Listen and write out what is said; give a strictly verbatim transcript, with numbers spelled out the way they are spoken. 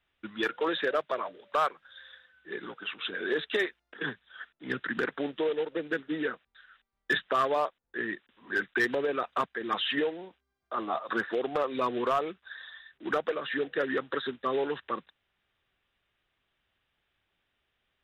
el miércoles era para votar. Eh, lo que sucede es que en el primer punto del orden del día estaba eh, el tema de la apelación a la reforma laboral, una apelación que habían presentado los partidos